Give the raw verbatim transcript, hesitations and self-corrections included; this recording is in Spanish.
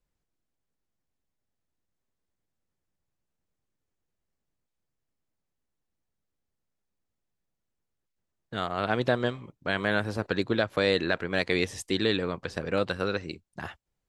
No, a mí también, al menos esa película fue la primera que vi de ese estilo y luego empecé a ver otras, otras y nada.